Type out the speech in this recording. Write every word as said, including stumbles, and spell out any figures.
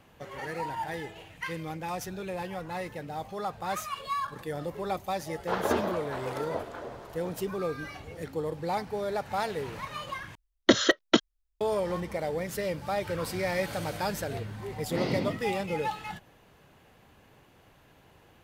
A correr en la calle, que no andaba haciéndole daño a nadie, que andaba por la paz, porque yo ando por la paz y este es un símbolo, le digo yo. Este es un símbolo, el color blanco es la paz, le digo. Todos los nicaragüenses en paz y que no siga esta matanza, le digo. Eso es lo que ando pidiéndole.